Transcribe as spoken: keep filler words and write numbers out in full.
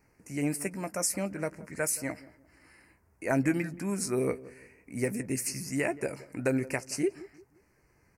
Il y a une segmentation de la population. Et en deux mille douze, euh, il y avait des fusillades dans le quartier.